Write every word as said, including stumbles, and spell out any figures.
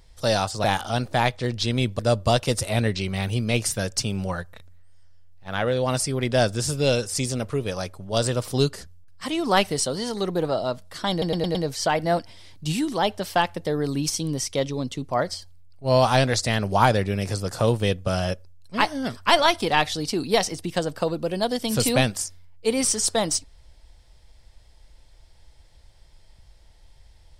playoffs. Like that unfactored Jimmy, the buckets energy, man. He makes the team work. And I really want to see what he does. This is the season to prove it. Like, was it a fluke? How do you like this, though? This is a little bit of a of kind of end of side note. Do you like the fact that they're releasing the schedule in two parts? Well, I understand why they're doing it because of the COVID, but... Yeah. I, I like it, actually, too. Yes, it's because of COVID, but another thing, suspense. too... Suspense. It is suspense.